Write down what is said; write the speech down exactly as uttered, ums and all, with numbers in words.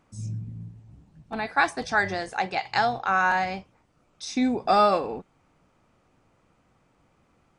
When I cross the charges, I get L I two O.